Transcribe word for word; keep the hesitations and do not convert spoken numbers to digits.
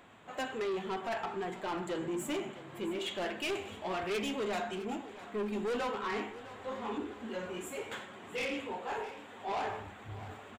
तब तक मैं यहाँ पर अपना काम जल्दी से फिनिश करके और रेडी हो जाती हूँ, क्योंकि वो लोग आए तो हम जल्दी से रेडी होकर और